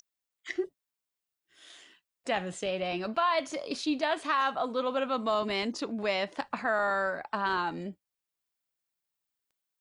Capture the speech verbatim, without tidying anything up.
Devastating. But she does have a little bit of a moment with her um